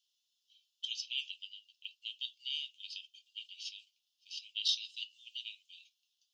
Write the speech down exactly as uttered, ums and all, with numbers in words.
Doeddwn i ddim yn ymwybodol bod neb oedd ar gyfnod y ffurf, felly wnes i ddim mwynhau'r weld.